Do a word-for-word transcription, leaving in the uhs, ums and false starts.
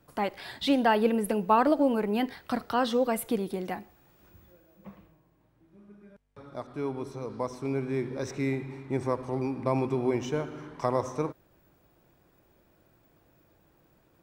Жиында еліміздің барлық өңірінен қырыққа жуық әскери келді. Ақтөбе облысы батыс өңірдегі әскери инфрақұрылым дамыту бойынша қарастырып